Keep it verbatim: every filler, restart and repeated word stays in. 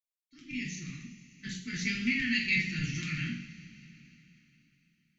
Tot i això, especialment en aquesta zona,